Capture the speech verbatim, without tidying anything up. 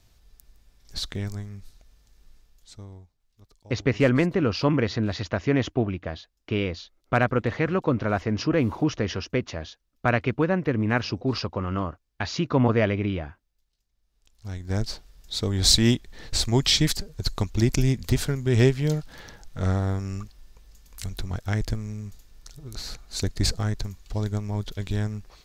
Especialmente los hombres en las estaciones públicas, que es, para protegerlo contra la censura injusta y sospechas, para que puedan terminar su curso con honor, así como de alegría. Like that. So you see, Smooth Shift, a completely different behavior. Um, onto my item, select this item, polygon mode again,